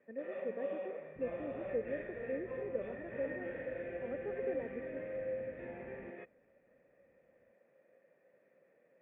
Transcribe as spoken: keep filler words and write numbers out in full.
ଧାନର ଥିବା ଯୋଗୁଁ ଲୋକେ ଏହି କୋରିଅରକୁ ପୁଣି ଥରେ ବ୍ୟବହାର କରିବା ଅସହଜ ଲାଗୁଛି।